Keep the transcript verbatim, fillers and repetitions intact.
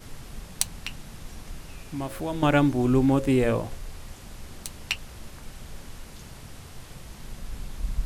Mafua marambulu modhiewo